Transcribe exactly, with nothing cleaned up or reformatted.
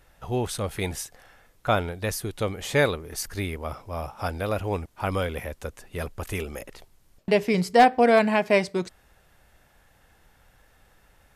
Hov som finns kan dessutom själv skriva vad han eller hon har möjlighet att hjälpa till med. Det finns där på den här Facebook.